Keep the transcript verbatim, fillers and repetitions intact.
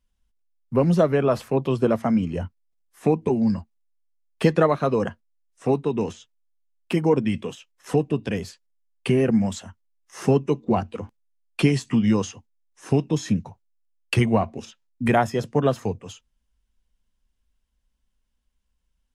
Vamos a ver las fotos de la familia. Foto uno. Qué trabajadora. Foto dos. Qué gorditos. Foto tres. Qué hermosa. Foto cuatro. Qué estudioso. Foto cinco. Qué guapos. Gracias por las fotos.